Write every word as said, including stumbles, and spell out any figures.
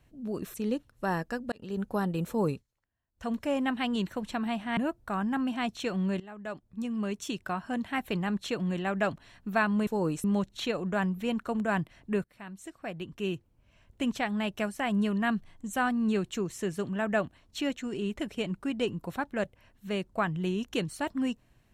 bụi silic và các bệnh liên quan đến phổi. Thống kê năm hai nghìn không trăm hai mươi hai, nước có năm mươi hai triệu người lao động nhưng mới chỉ có hơn hai phẩy năm triệu người lao động và mười phẩy một triệu đoàn viên công đoàn được khám sức khỏe định kỳ. Tình trạng này kéo dài nhiều năm do nhiều chủ sử dụng lao động chưa chú ý thực hiện quy định của pháp luật về quản lý kiểm soát nguy cơ.